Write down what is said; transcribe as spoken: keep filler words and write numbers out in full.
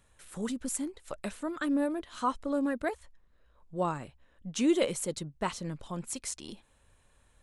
Forty percent for Ephraim, I murmured, half below my breath. Why, Judah is said to batten upon sixty.